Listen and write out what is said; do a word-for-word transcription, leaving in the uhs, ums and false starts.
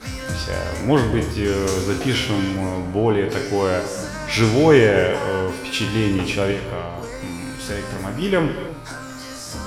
Может быть, запишем более такое живое впечатление человека с электромобилем.